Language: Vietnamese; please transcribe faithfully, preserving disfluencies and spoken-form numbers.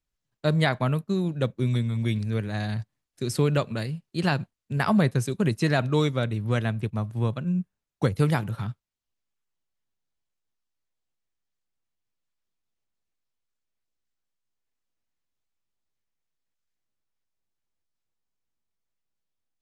Âm nhạc mà nó cứ đập ừ người người mình rồi là sự sôi động đấy. Ý là não mày thật sự có thể chia làm đôi và để vừa làm việc mà vừa vẫn quẩy theo nhạc được hả?